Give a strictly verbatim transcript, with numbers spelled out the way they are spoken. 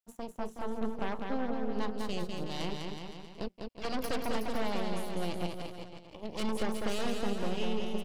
sensação do próprio nativo, né? Eu, eu não sei como é que é isso. Eles aceitam bem.